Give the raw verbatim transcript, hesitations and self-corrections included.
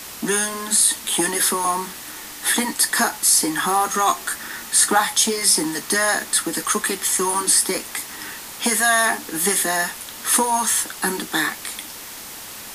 Runes, cuneiform, flint cuts in hard rock, scratches in the dirt with a crooked thorn stick, hither, thither, forth and back.